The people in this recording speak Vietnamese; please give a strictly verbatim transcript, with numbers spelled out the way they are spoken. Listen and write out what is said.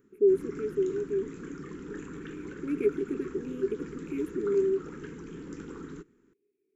phố sự thay đổi như thế. Ngay cả khi các bạn nghe cái podcast của mình